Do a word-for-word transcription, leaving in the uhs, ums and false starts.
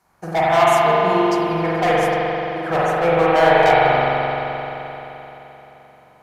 and the house would need to be replaced because they were very ugly.